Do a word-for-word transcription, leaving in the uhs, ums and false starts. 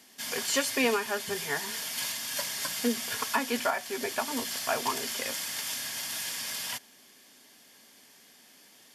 It's just me and my husband here. And I could drive through McDonald's if I wanted to.